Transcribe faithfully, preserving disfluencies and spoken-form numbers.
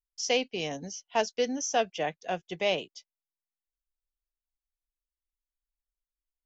sapiens has been the subject of debate.